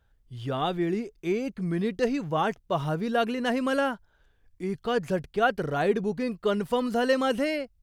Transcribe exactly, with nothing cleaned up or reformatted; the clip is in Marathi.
या वेळी एक मिनिटही वाट पाहावी लागली नाही मला. एका झटक्यात राईड बुकिंग कन्फर्म झाले माझे!